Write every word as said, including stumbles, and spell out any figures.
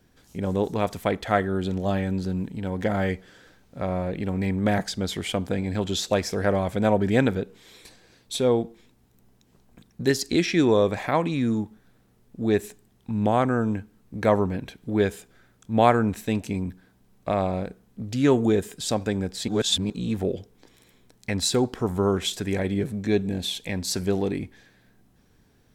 You know, they'll, they'll have to fight tigers and lions and, you know, a guy, uh, you know, named Maximus or something, and he'll just slice their head off, and that'll be the end of it. So this issue of how do you, with modern government, with modern thinking, uh, deal with something that's evil and so perverse to the idea of goodness and civility.